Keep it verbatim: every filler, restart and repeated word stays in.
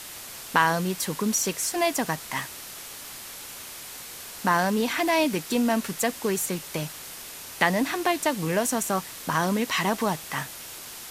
마음이 조금씩 순해져 갔다. 마음이 하나의 느낌만 붙잡고 있을 때 나는 한 발짝 물러서서 마음을 바라보았다.